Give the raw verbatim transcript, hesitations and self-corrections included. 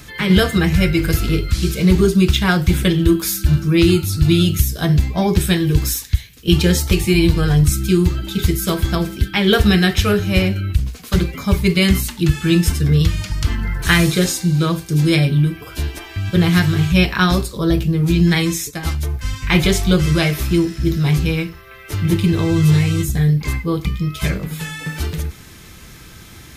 I love my hair because it, it enables me to try out different looks, braids, wigs, and all different looks. It just takes it in well and still keeps itself healthy. I love my natural hair for the confidence it brings to me. I just love the way I look when I have my hair out or like in a really nice style. I just love the way I feel with my hair looking all nice and well taken care of.